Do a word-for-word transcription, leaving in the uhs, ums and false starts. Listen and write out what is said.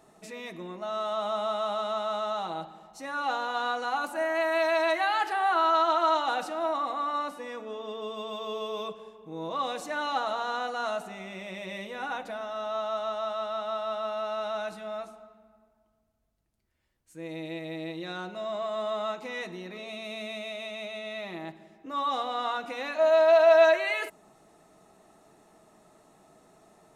谁公啦，下拉塞呀查兄塞我，我下拉塞呀查兄塞呀诺开的人，诺开。